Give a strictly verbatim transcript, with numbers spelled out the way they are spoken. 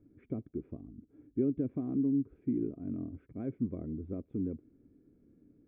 Stadt gefahren. Während der Fahndung fiel einer Streifenwagenbesatzung der